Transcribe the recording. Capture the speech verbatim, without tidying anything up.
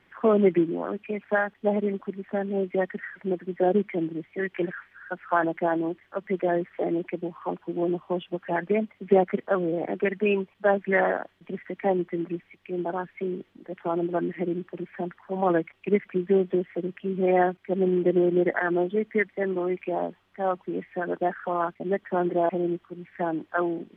كون بينو كيف ظهرين كل سنة جاكر خدمة جزاري كندرسي كل خصخانة كانوا أبتدائي الثاني كبو خلقوا خوش بكاردين جاكر أوي أقربين باقلا درست كانت تندرسي كين براسي دفعنا مضى مهرين كل سنة كومالك درستي زوجة سركي هي كمن دلولي رقامة جيت يبدن بويكا تاوكي السابة داخوا نتواندرا هرين كل سنة أو